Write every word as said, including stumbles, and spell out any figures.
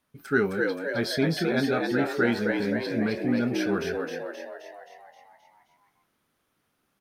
Through it, I seem to end up rephrasing things and making them shorter.